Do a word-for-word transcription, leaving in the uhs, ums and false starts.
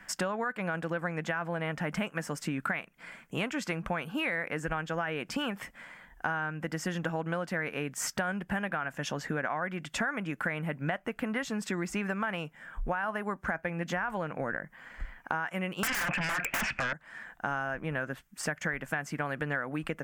still working on delivering the Javelin anti-tank missiles to Ukraine. The interesting point here is that on July eighteenth, Um, the decision to hold military aid stunned Pentagon officials who had already determined Ukraine had met the conditions to receive the money while they were prepping the Javelin order. Uh, in an email to Mark Esper, uh, you know, the Secretary of Defense, he'd only been there a week at the